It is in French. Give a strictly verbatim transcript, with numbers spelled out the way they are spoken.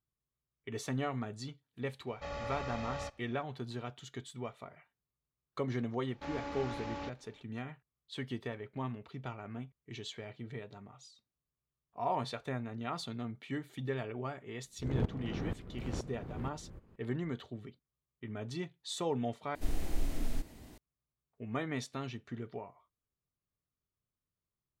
Et le Seigneur m'a dit, « Lève-toi, va à Damas, et là on te dira tout ce que tu dois faire. » Comme je ne voyais plus à cause de l'éclat de cette lumière, ceux qui étaient avec moi m'ont pris par la main, et je suis arrivé à Damas. Or, un certain Ananias, un homme pieux, fidèle à la loi et estimé de tous les Juifs qui résidaient à Damas, est venu me trouver. Il m'a dit, « Saul, mon frère. » Au même instant, j'ai pu le voir.